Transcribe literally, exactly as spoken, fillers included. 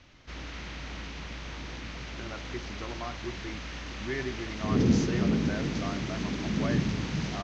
And that fifty dollar mark would be really, really nice to see on the thousand zone. I'm waiting.